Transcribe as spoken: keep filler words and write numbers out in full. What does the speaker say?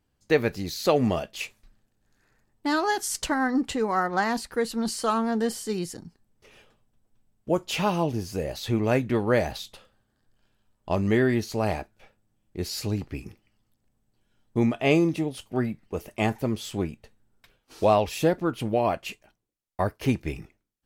festivity so much. Now let's turn to our last Christmas song of this season. What child is this who laid to rest on Mary's lap is sleeping, whom angels greet with anthems sweet, while shepherds watch are keeping?